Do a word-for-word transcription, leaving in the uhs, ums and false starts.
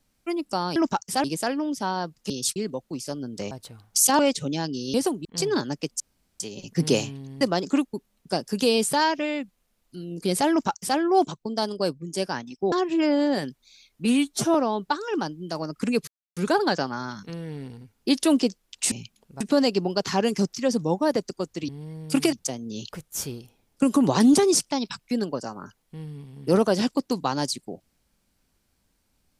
그러니까 쌀로 바- 쌀 이게 쌀농사 일 먹고 있었는데 맞아. 쌀의 전향이 계속 믿지는 음. 않았겠지. 그게. 음. 근데 많이 그리고 그러니까 그게 쌀을 음 그냥 쌀로 바, 쌀로 바꾼다는 거에 문제가 아니고 쌀은 밀처럼 빵을 만든다거나 그런 게 불- 불가능하잖아. 음. 일종 게 주- 맞- 주변에게 뭔가 다른 곁들여서 먹어야 됐던 것들이 음. 그렇게 됐지 않니? 그치. 그럼 그럼 완전히 식단이 바뀌는 거잖아. 음. 여러 가지 할 것도 많아지고.